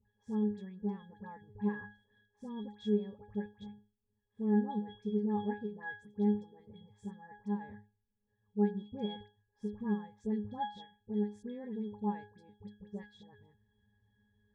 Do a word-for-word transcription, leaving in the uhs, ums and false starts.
sauntering down the garden path, saw the trio approaching. For a moment he did not recognize the gentleman in his summer attire. When he did, surprise, then pleasure, then a spirit of inquietude took possession of him.